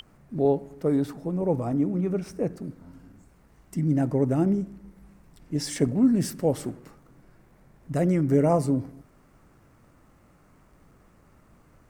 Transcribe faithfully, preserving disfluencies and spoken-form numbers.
bo to jest uhonorowanie uniwersytetu. Tymi nagrodami jest szczególny sposób daniem wyrazu